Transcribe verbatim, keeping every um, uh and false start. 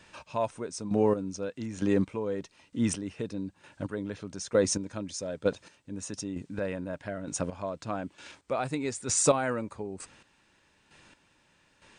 half-wits and morons are easily employed, easily hidden, and bring little disgrace in the countryside. But in the city, they and their parents have a hard time. But I think it's the siren call.